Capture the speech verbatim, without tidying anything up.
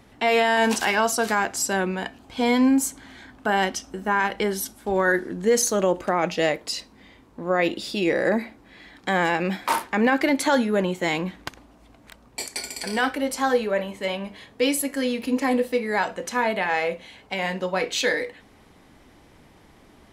And I also got some pins, but that is for this little project right here. Um, I'm not going to tell you anything. I'm not going to tell you anything. Basically, you can kind of figure out the tie-dye and the white shirt.